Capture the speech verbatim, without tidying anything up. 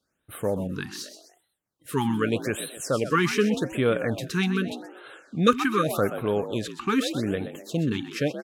from this. From religious celebration to pure entertainment, much of our folklore is closely linked to nature